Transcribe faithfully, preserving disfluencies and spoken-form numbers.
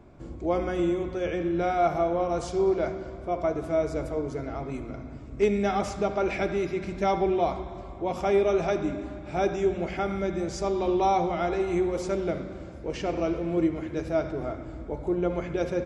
ومن يطع الله ورسوله فقد فاز فوزا عظيما. إن أصدق الحديث كتاب الله، وخير الهدي هدي محمد صلى الله عليه وسلم، وشر الأمور محدثاتها، وكل محدثة